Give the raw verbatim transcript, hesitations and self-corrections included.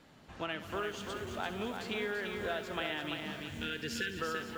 When I first, I moved here in, uh, to Miami, uh, December